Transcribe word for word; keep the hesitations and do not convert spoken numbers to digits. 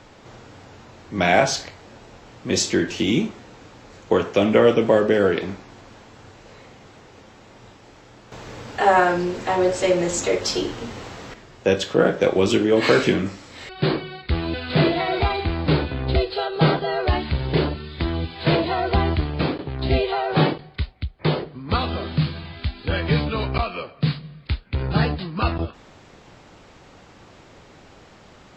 Mask, Mister T, or Thundarr the Barbarian? Um, I would say Mister T. That's correct. That was a real cartoon.